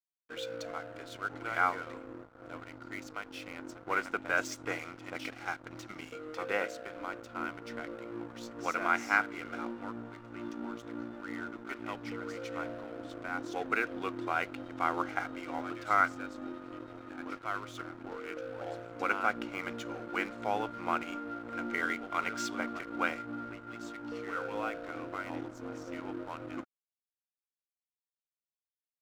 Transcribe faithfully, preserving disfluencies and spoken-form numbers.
time is reality that would increase my chance of what is the best thing that could happen to me today? Spend my time attracting more success. What am I happy about? More quickly towards the career that would help me reach my goals faster. What would it look like if I were happy all the time? What if I were supported? What if I came into a windfall of money in a very unexpected way? Where will I go? Who